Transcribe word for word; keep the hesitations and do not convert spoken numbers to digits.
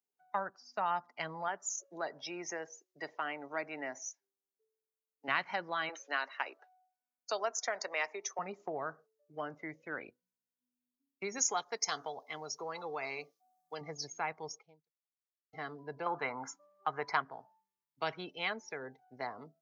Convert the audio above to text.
hearts soft, and let's let Jesus define readiness. Not headlines, not hype. So let's turn to Matthew twenty-four, one through three. Jesus left the temple and was going away when his disciples came to him the buildings of the temple. But he answered them,